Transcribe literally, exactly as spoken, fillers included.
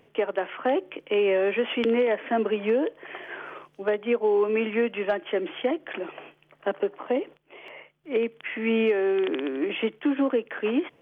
Gerda Freck et euh, je suis née à Saint-Brieuc, on va dire au milieu du vingtième siècle, à peu près. Et puis, euh, j'ai toujours écrit.